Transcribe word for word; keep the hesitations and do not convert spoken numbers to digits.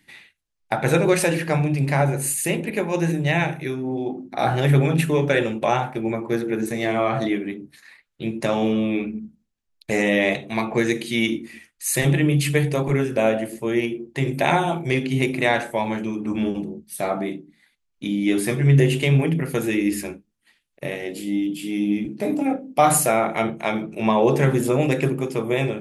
Apesar de eu gostar de ficar muito em casa, sempre que eu vou desenhar, eu arranjo alguma desculpa para ir num parque, alguma coisa para desenhar ao ar livre. Então, é, uma coisa que sempre me despertou a curiosidade foi tentar meio que recriar as formas do, do mundo, sabe? E eu sempre me dediquei muito para fazer isso, é, de, de tentar passar a- a- uma outra visão daquilo que eu estou vendo.